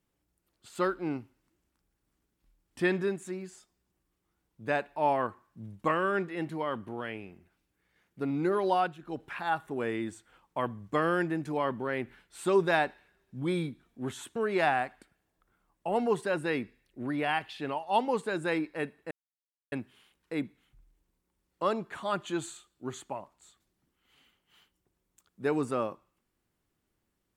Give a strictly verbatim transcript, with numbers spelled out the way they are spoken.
certain tendencies that are burned into our brain. The neurological pathways are burned into our brain so that we react almost as a reaction, almost as a, a, a, a unconscious response. There was a